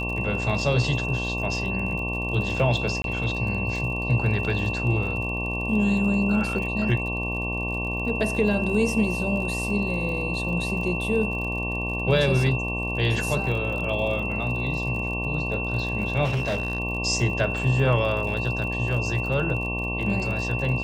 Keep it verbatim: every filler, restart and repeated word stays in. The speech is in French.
Et bah, enfin, ça aussi, je trouve, enfin, c'est une grosse différence, quoi. C'est quelque chose qu'on qu'on connaît pas du tout. euh, Oui, oui, non, c'est clair. plus. Oui, parce que l'hindouisme, ils ont aussi les, ils ont aussi des dieux. Donc Ouais, ça, oui, c'est oui. Mais je c'est crois ça. que alors euh, l'hindouisme, du coup, d'après ce que je me souviens, en fait, t'as, c'est, t'as plusieurs, euh, on va dire, t'as plusieurs écoles, et donc t'en Ouais. as certaines qui